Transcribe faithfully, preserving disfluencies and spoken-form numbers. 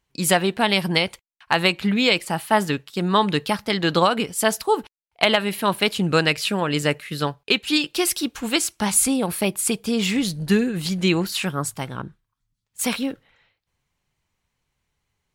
Ils avaient pas l'air net. Avec lui, avec sa face de membre de cartel de drogue, ça se trouve, elle avait fait en fait une bonne action en les accusant. Et puis, qu'est-ce qui pouvait se passer en fait ? C'était juste deux vidéos sur Instagram. Sérieux ?